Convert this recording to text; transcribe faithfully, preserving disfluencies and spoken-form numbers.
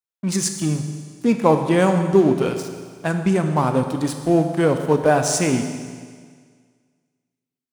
Missus King, think of your own daughters and be a mother to this poor girl for their sake.